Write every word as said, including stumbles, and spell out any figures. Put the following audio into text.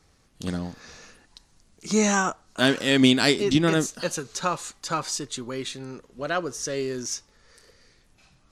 You know. Yeah. I, I mean, I it, do you know it's, what I'm... It's a tough, tough situation. What I would say is,